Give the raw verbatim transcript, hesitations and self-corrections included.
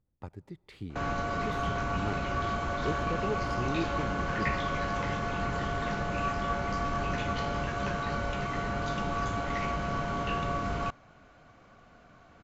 پتہٕ تہِ ٹھیٖک أسۍ رٹو ژوٗر تہٕ مُشُک